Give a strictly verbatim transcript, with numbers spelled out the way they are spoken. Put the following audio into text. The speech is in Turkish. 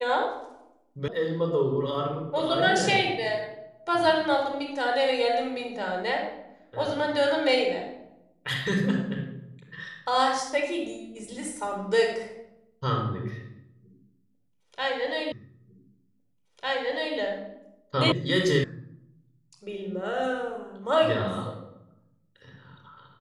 Ya. Ben elma da olur, armut O da zaman aynı ya. şeydi. Pazardan aldım bin tane, eve geldim bin tane. O Ha. zaman diyorum meyve. Ağaçtaki gizli sandık. Sandık. Aynen öyle. Aynen öyle. Ne? Tamam. Ya ce Bilmem. Ya Hangisi?